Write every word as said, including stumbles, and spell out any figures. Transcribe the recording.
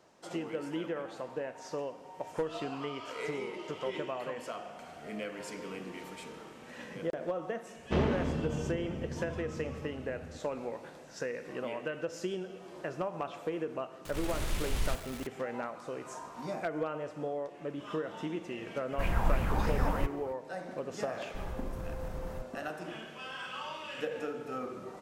Still the leaders of that, so of course you need to, to talk it about it. It comes up in every single interview for sure. Yeah, yeah, well that's more or less the same, exactly the same thing that Soilwork said, you know, yeah. that the scene has not much faded, but everyone's playing something different now, so it's, yeah. everyone has more, maybe creativity, they're not trying to copy you or, like, or the yeah. such. And I think the, the, the